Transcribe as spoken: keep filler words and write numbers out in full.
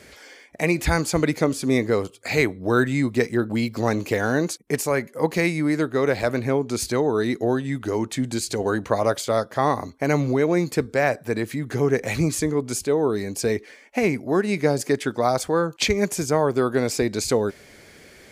Anytime somebody comes to me and goes, hey, where do you get your wee Glencairns? It's like, okay, you either go to Heaven Hill Distillery or you go to distillery products dot com. And I'm willing to bet that if you go to any single distillery and say, hey, where do you guys get your glassware? Chances are they're going to say distillery.